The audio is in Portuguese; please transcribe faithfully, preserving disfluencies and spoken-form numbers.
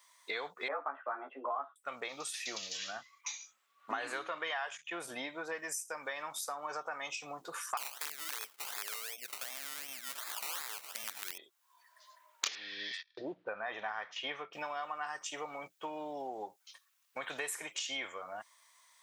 Eu, eu particularmente gosto também dos filmes, né? Mas uhum. eu também acho que os livros, eles também não são exatamente muito fáceis de ler, porque eles têm um de, de escrita, né, de narrativa, que não é uma narrativa muito, muito descritiva, né?